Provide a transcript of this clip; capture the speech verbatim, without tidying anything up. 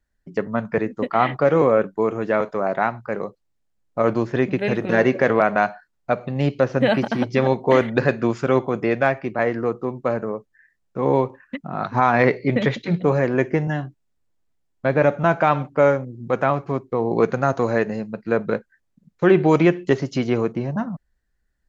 जब मन करे तो काम करो और बोर हो जाओ तो आराम करो। और दूसरे की बिल्कुल खरीदारी बिल्कुल। करवाना, अपनी पसंद की चीजों को द- दूसरों को देना कि भाई लो तुम पहनो। तो आ, हाँ इंटरेस्टिंग तो है, लेकिन मैं अगर अपना काम का बताऊं तो तो उतना तो है नहीं, मतलब थोड़ी बोरियत जैसी चीजें होती है ना।